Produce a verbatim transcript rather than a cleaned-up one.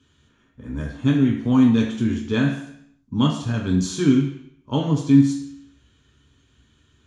and that Henry Poindexter's death must have ensued almost inst